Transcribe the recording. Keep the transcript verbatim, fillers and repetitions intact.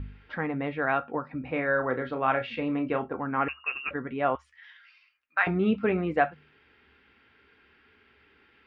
trying to measure up or compare, where there's a lot of shame and guilt that we're not everybody else. By me putting these up